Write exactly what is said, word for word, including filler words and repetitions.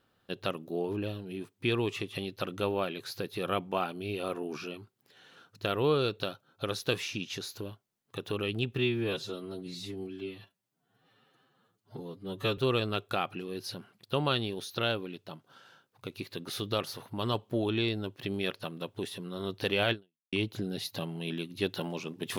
торговля. И в первую очередь они торговали, кстати, рабами и оружием. Второе – это ростовщичество, которое не привязано к земле, вот, но которое накапливается. Потом они устраивали там в каких-то государствах монополии, например, там, допустим, на нотариальную деятельность там, или где-то, может быть, в